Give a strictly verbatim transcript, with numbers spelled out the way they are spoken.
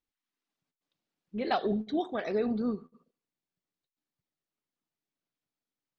Nghĩa là uống thuốc mà lại gây ung thư.